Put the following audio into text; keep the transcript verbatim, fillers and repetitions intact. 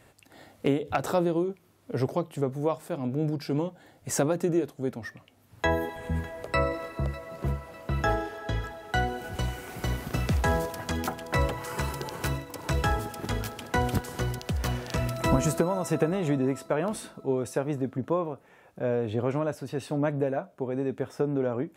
Et à travers eux, je crois que tu vas pouvoir faire un bon bout de chemin et ça va t'aider à trouver ton chemin. Moi justement, dans cette année, j'ai eu des expériences au service des plus pauvres. Euh, j'ai rejoint l'association Magdala pour aider des personnes de la rue.